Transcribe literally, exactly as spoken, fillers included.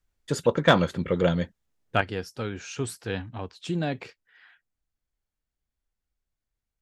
się spotykamy w tym programie. Tak jest, to już szósty odcinek.